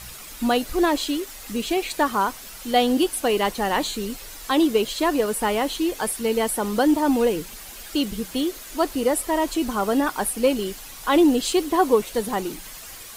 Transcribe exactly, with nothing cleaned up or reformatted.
मैथुनाशी, विशेषतः लैंगिक स्वैराचाराशी आणि वेश्याव्यवसायाशी असलेल्या संबंधामुळे ती भीती व तिरस्काराची भावना असलेली आणि निषिद्ध गोष्ट झाली.